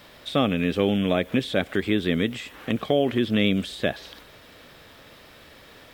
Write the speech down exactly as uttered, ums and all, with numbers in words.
son in his own likeness after his image, and called his name Seth.